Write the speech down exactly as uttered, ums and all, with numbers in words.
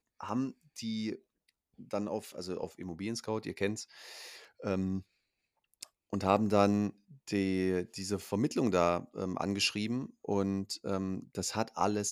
haben die dann auf, also auf Immobilien Scout, ihr kennt's, ähm, und haben dann die, diese Vermittlung da ähm, angeschrieben und ähm, das hat alles